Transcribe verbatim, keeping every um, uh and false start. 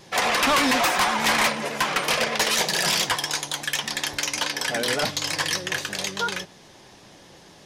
来了。